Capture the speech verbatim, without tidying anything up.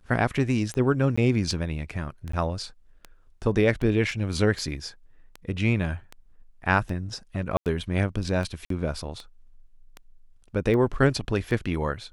For after these there were no navies of any account in Hellas, till the expedition of Xerxes. Aegina, Athens, and others may have possessed a few vessels, but they were principally fifty oars.